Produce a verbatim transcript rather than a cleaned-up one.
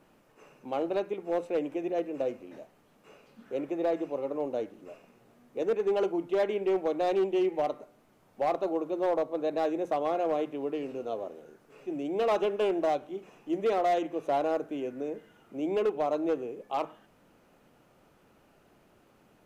മണ്ഡലത്തിൽ പോസ്റ്റർ എനിക്കെതിരായിട്ടുണ്ടായിട്ടില്ല, എനിക്കെതിരായിട്ട് പ്രകടനം ഉണ്ടായിട്ടില്ല. എന്നിട്ട് നിങ്ങൾ കുറ്റ്യാടിൻ്റെയും പൊന്നാനിൻ്റെയും വാർത്ത വാർത്ത കൊടുക്കുന്നതോടൊപ്പം തന്നെ അതിന് സമാനമായിട്ട് ഇവിടെ ഉണ്ട് എന്നാണ് പറഞ്ഞത്. നിങ്ങൾ അജണ്ട ഉണ്ടാക്കി ഇന്ത്യ ആളായിരിക്കും സ്ഥാനാർത്ഥി എന്ന് നിങ്ങൾ പറഞ്ഞത്